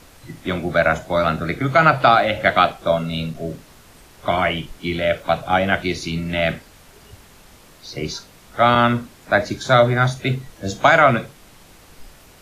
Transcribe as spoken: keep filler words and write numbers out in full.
jonkun verran spoilan tuli. Kyllä kannattaa ehkä katsoa niin kuin kaikki leffat, ainakin sinne seiskaan tai Jigsawhin asti. Ja Spiral nyt